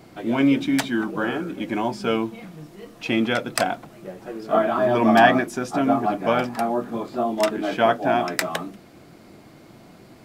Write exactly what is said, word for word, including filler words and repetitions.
When you choose your brand, you can also change out the tap. All right, I have a little magnet system. There's a bud, shock tap.